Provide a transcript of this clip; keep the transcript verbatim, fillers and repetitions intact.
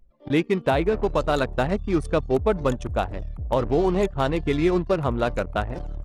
लेकिन टाइगर को पता लगता है कि उसका पोपट बन चुका है और वो उन्हें खाने के लिए उन पर हमला करता है।